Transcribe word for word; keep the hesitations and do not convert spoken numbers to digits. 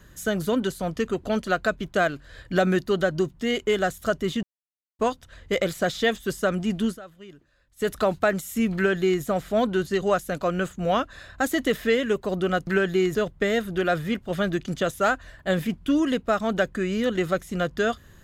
Cinq zones de santé que compte la capitale. La méthode adoptée est la stratégie de porte et elle s'achève ce samedi douze avril. Cette campagne cible les enfants de zéro à cinquante-neuf mois. À cet effet, le coordonnateur les E R P E V de la ville-province de Kinshasa invite tous les parents d'accueillir les vaccinateurs